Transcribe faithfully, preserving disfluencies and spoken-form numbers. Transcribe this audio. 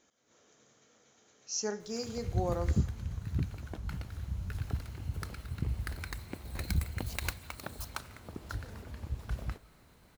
сергей егоров